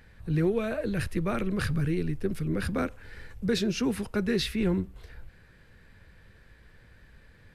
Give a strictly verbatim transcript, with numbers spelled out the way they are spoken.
اللي هو الاختبار المخبري اللي يتم في المخبر باش نشوفوا قداش فيهم